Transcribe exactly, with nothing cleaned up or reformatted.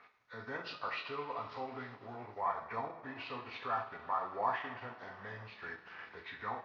Events are still unfolding worldwide. Don't be so distracted by Washington and Main Street that you don't